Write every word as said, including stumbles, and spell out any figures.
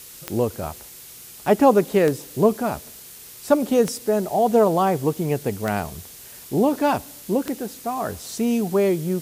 look up. I tell the kids, look up. Some kids spend all their life looking at the ground. Look up. Look at the stars. See where you